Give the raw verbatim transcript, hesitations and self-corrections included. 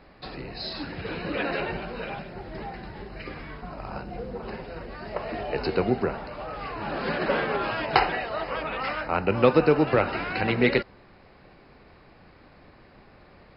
It's a double brandy. And another double brandy. Can he make it?